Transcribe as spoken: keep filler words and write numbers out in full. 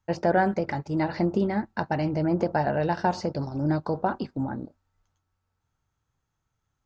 Restaurante cantina argentina, aparentemente para relajarse tomando una copa y fumando.